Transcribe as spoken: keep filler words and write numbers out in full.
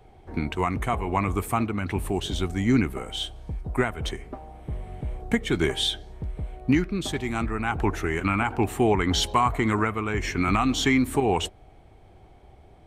to uncover one of the fundamental forces of the universe, gravity. Picture this. Newton sitting under an apple tree and an apple falling, sparking a revelation, an unseen force.